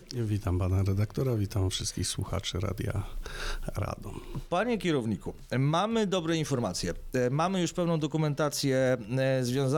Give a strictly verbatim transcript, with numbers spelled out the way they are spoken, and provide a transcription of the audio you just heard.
Witam pana redaktora, witam wszystkich słuchaczy Radia Radom. Panie kierowniku, mamy dobre informacje. Mamy już pewną dokumentację związaną